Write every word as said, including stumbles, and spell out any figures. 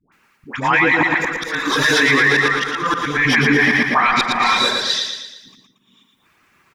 Blindness is a vision process.